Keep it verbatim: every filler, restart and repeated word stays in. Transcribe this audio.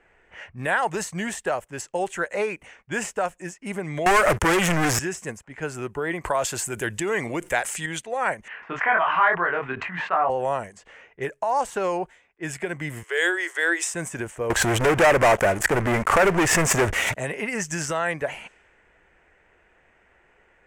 Now this new stuff, this Ultra eight, this stuff is even more abrasion resistance because of the braiding process that they're doing with that fused line. So it's kind of a hybrid of the two style of lines. It also is going to be very, very sensitive, folks. So there's no doubt about that. It's going to be incredibly sensitive, and it is designed to